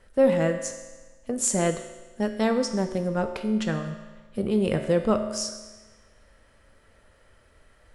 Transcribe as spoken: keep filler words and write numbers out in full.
their heads and said that there was nothing about King John in any of their books.